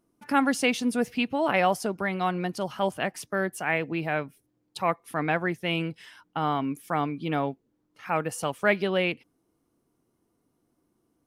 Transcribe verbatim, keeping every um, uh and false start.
conversations with people. I also bring on mental health experts. I we have talked from everything um, from, you know, how to self-regulate,